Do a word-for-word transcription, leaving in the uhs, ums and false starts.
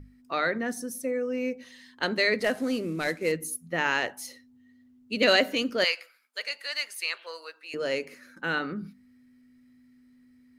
are necessarily. Um, there are definitely markets that, you know, I think like like a good example would be like um,